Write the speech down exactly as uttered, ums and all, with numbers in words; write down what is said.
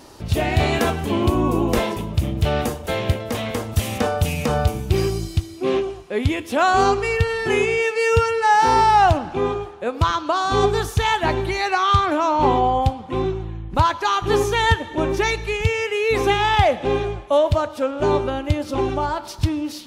Chain of fools. You told me to leave you alone, and my mother said I'd get on home. My doctor said, well, take it easy. Oh, but your loving isn't much too strong.